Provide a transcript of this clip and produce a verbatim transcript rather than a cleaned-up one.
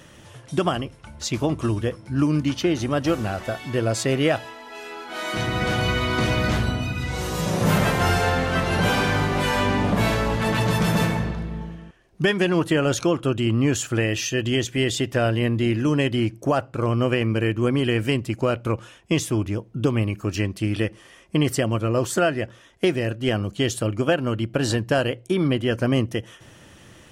Domani si conclude l'undicesima giornata della Serie A. Benvenuti all'ascolto di News Flash di S B S Italian di lunedì quattro novembre duemilaventiquattro, in studio Domenico Gentile. Iniziamo dall'Australia. I Verdi hanno chiesto al governo di presentare immediatamente